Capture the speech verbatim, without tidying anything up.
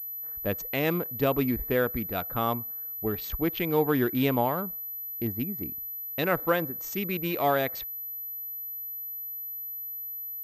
That's m w therapy dot com, where switching over your E M R is easy. And our friends at C B D R X